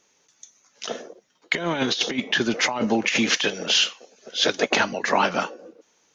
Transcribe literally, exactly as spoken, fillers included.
"Go and speak to the tribal chieftains," said the camel-driver.